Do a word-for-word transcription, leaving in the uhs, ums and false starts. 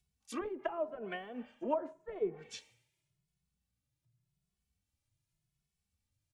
three thousand men were saved.